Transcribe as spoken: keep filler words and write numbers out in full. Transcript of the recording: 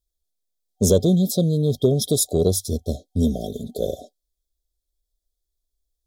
Зато нет сомнений в том, что скорость эта немаленькая.